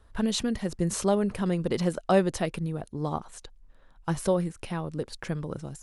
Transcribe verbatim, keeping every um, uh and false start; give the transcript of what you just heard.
Punishment has been slow in coming, but it has overtaken you at last. I saw his coward lips tremble as I spoke.